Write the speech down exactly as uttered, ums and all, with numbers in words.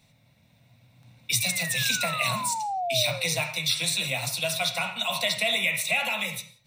Ist das tatsächlich dein Ernst? Ich habe gesagt, den Schlüssel her. Hast du das verstanden? Auf der Stelle jetzt. Her damit!